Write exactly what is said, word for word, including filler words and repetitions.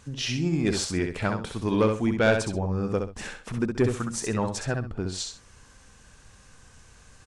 ingeniously account for the love we bear to one another from the difference in our tempers.